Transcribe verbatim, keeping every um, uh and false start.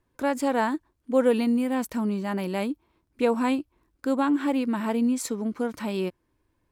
क'क्राझारआ बड'लेण्डनि राजथावनि जानायलाय बेवहाय गोबां हारि माहारिनि सुबुंफोर थायो।